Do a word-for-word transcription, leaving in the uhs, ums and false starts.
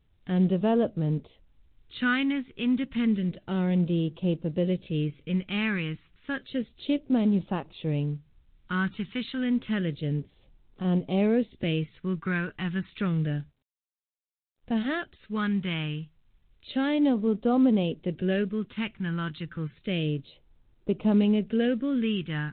and development. China's independent R and D capabilities in areas such as chip manufacturing, artificial intelligence, and aerospace will grow ever stronger. Perhaps one day, China will dominate the global technological stage, becoming a global leader